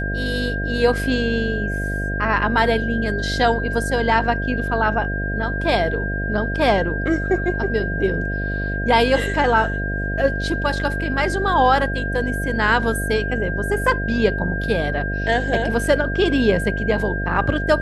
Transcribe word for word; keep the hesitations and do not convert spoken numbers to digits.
e, e eu fiz a amarelinha no chão e você olhava aquilo e falava, não quero, não quero. Ah, meu Deus. E aí eu fiquei lá, eu, tipo, acho que eu fiquei mais de uma hora tentando ensinar você, quer dizer, você sabia como que era. Uhum. É que você não queria, você queria voltar pro teu